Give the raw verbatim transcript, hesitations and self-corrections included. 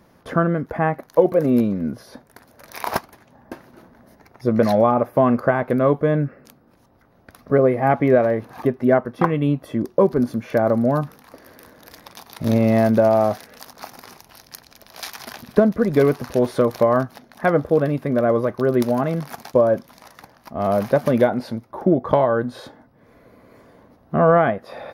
tournament pack openings. These have been a lot of fun cracking open. Really happy that I get the opportunity to open some Shadowmoor. And uh, done pretty good with the pulls so far. Haven't pulled anything that I was like really wanting, but uh, definitely gotten some cool cards. Alright,